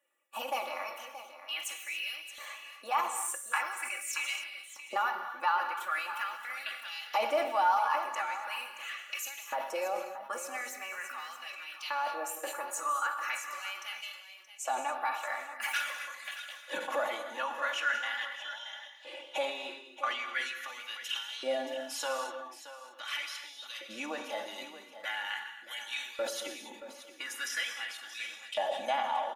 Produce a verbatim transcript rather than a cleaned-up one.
Hey there, Derek. Hey there, Derek. Answer for you? Yes. I was a good student. Not valedictorian caliber. I did well academically. I sort of had to. Listeners may recall that my dad was the principal at the high school I attended. So no pressure. Right, no pressure at all. Hey, are you ready for the tie-in? So, so the high school that you attended back when you were a student is the same high school you attended now.